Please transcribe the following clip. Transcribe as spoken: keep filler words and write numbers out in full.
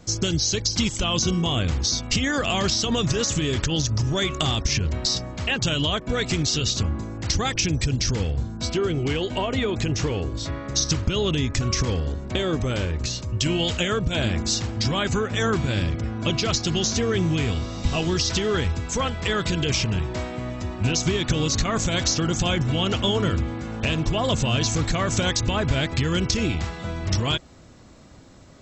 than sixty thousand miles. Here are some of this vehicle's great options: anti-lock braking system, traction control, steering wheel audio controls, stability control, airbags, dual airbags, driver airbag, adjustable steering wheel, power steering, front air conditioning. This vehicle is Carfax certified one owner and qualifies for Carfax buyback guarantee. Drive